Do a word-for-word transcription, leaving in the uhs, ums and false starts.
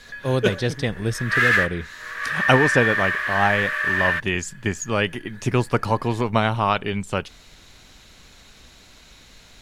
Or they just didn't listen to their body. I will say that, like, I love this. This, like, it tickles the cockles of my heart in such